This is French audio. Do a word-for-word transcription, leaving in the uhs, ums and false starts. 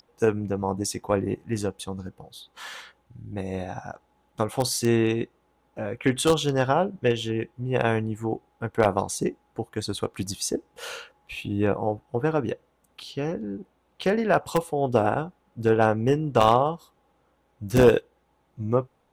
de me demander c'est quoi les, les options de réponse. Mais euh, dans le fond, c'est euh, culture générale, mais j'ai mis à un niveau un peu avancé pour que ce soit plus difficile. Puis euh, on, on verra bien. Quelle, quelle est la profondeur de la mine d'or de Mop